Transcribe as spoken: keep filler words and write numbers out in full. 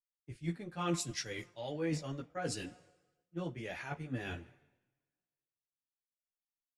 If you can concentrate always on the present, you'll be a happy man.